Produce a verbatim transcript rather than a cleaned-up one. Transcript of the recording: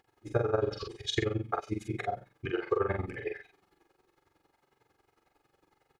realizada la sucesión pacífica de la corona imperial.